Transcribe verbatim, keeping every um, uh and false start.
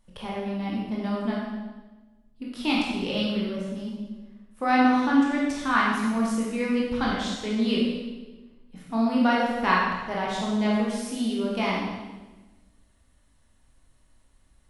Ekaterina Ivanovna. You can't be angry with me, for I am a hundred times more severely punished than you, if only by the fact that I shall never see you again.